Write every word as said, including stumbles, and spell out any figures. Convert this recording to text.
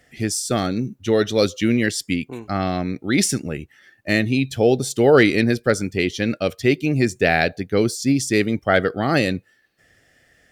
his son, George Loves Junior, speak mm. um, recently. And he told a story in his presentation of taking his dad to go see Saving Private Ryan.